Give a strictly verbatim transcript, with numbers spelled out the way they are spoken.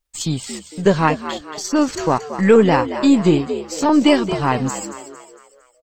six. Drac, sauve-toi, Lola, idée, Sanderbrams.